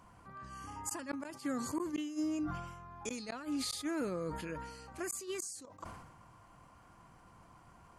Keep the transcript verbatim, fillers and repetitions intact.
سلام بچه ها، خوبین؟ الهی شکر. راستی یه سوال